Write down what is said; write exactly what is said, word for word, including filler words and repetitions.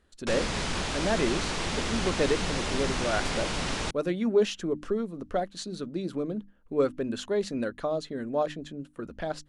today, and that is, if we look at it from a political aspect, whether you wish to approve of the practices of these women who have been disgracing their cause here in Washington for the past